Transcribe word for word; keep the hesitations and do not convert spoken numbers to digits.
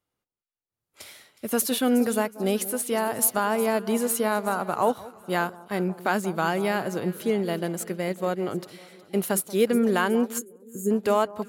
Jetzt hast du schon gesagt, nächstes Jahr ist Wahljahr. Dieses Jahr war aber auch ja ein quasi Wahljahr. Also in vielen Ländern ist gewählt worden und in fast jedem Land sind dort